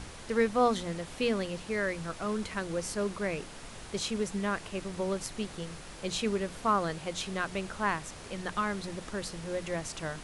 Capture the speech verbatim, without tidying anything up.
The revulsion of feeling at hearing her own tongue was so great that she was not capable of speaking, and she would have fallen had she not been clasped in the arms of the person who addressed her.